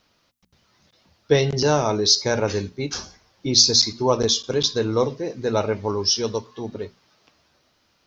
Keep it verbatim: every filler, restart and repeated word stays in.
Penja a l'esquerra del pit i se situa després de l'Orde de la Revolució d'Octubre.